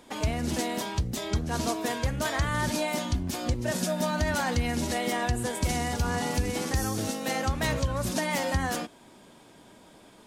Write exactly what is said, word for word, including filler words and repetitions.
Gente, nunca ando ofendiendo a nadie, ni presumo de valiente, y a veces que no hay dinero, pero me gusta el